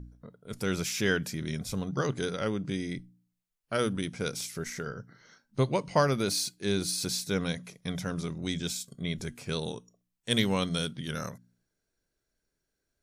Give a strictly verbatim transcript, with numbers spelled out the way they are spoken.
if there's a shared T V and someone broke it, I would be, I would be pissed for sure. But what part of this is systemic in terms of we just need to kill anyone that, you know,